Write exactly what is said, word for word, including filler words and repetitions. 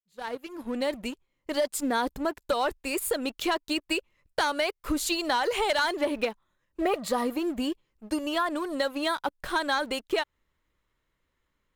Driving ਹੁਨਰ ਦੀ ਰਚਨਾਤਮਕ ਤੌਰ 'ਤੇ ਸਮੀਖਿਆ ਕੀਤੀ ਤਾਂ ਮੈਂ ਖੁਸ਼ੀ ਨਾਲ ਹੈਰਾਨ ਰਹਿ ਗਿਆ। ਮੈਂ ਡਰਾਈਵਿੰਗ ਦੀ ਦੁਨੀਆ ਨੂੰ ਨਵੀਆਂ ਅੱਖਾਂ ਨਾਲ ਦੇਖਿਆ।